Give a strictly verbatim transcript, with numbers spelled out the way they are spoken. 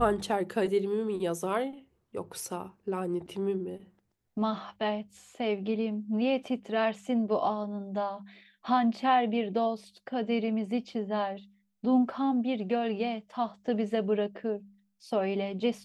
Hançer kaderimi mi yazar yoksa lanetimi mi? Mahvet sevgilim, niye titrersin bu anında? Hançer bir dost kaderimizi çizer. Dunkan bir gölge tahtı bize bırakır. Söyle cesur